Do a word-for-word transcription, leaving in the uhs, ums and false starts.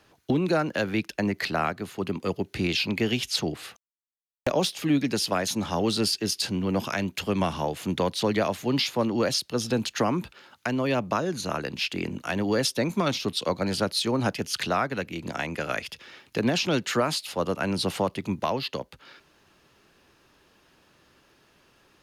Ungarn erwägt eine Klage vor dem Europäischen Gerichtshof. Der Ostflügel des Weißen Hauses ist nur noch ein Trümmerhaufen. Dort soll ja auf Wunsch von U S-Präsident Trump ein neuer Ballsaal entstehen. Eine U S-Denkmalschutzorganisation hat jetzt Klage dagegen eingereicht. Der National Trust fordert einen sofortigen Baustopp.